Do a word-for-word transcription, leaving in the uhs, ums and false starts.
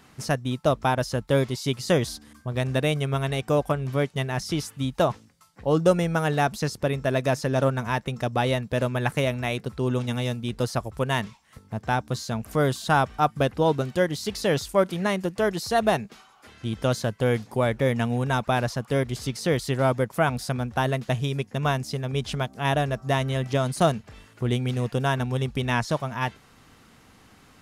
sa dito para sa thirty-sixers. Maganda rin yung mga na-convert niya na assist dito. Although may mga lapses pa rin talaga sa laro ng ating kabayan, pero malaki ang naitutulong niya ngayon dito sa koponan. Natapos ang first half up by twelve ang thirty-sixers, forty-nine to thirty-seven. Dito sa third quarter, nanguna para sa thirty-sixers si Robert Frank, samantalang tahimik naman sina Mitch McAaron at Daniel Johnson. Huling minuto na na muling pinasok ang at